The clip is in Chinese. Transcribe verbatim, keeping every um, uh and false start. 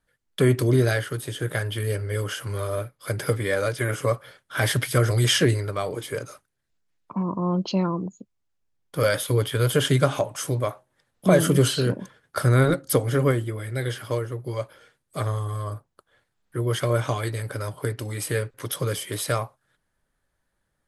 对于独立来说，其实感觉也没有什么很特别的，就是说还是比较容易适应的吧，我觉得。哦哦，这样子。对，所以我觉得这是一个好处吧。坏处嗯，就是是。可能总是会以为那个时候如果，呃，如果稍微好一点，可能会读一些不错的学校。